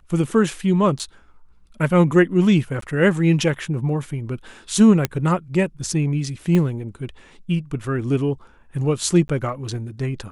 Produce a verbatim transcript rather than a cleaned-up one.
For the first few months, I found great relief after every injection of morphine, but soon I could not get the same easy feeling and could eat but very little, and what sleep I got was in the daytime.